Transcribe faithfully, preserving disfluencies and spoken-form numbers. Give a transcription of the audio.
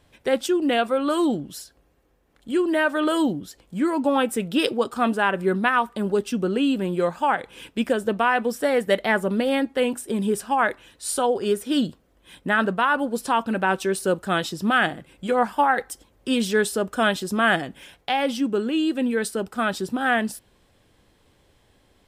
that you never lose. You never lose. You're going to get what comes out of your mouth and what you believe in your heart, because the Bible says that as a man thinks in his heart, so is he. Now, the Bible was talking about your subconscious mind. Your heart is your subconscious mind. As you believe in your subconscious mind,